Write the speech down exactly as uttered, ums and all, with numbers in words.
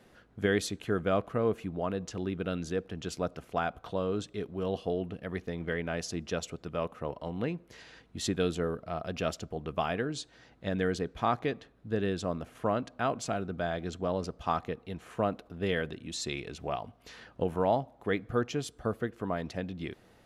Very secure Velcro. If you wanted to leave it unzipped and just let the flap close, it will hold everything very nicely just with the Velcro only. You see those are uh, adjustable dividers, and there is a pocket that is on the front outside of the bag as well as a pocket in front there that you see as well. Overall, great purchase, perfect for my intended use.